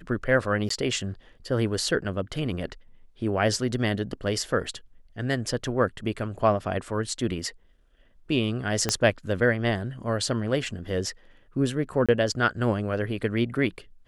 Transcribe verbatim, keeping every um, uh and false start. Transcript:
to prepare for any station till he was certain of obtaining it, he wisely demanded the place first, and then set to work to become qualified for its duties, being, I suspect, the very man, or some relation of his, who is recorded as not knowing whether he could read Greek,